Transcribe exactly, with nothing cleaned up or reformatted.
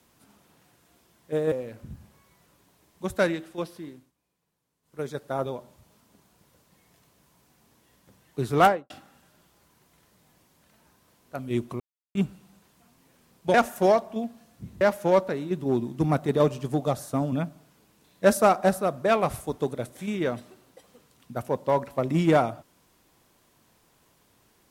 É, gostaria que fosse projetado o slide. Está meio claro aqui. Bom, é a foto, é a foto aí do, do material de divulgação, né? Essa, essa bela fotografia da fotógrafa Lia